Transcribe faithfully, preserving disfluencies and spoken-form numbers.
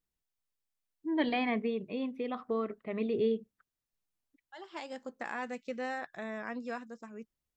الحمد لله يا نادين، ايه انتي؟ ايه الاخبار؟ بتعملي ايه؟ ولا حاجة، كنت قاعدة كده. آه، عندي واحدة صاحبتي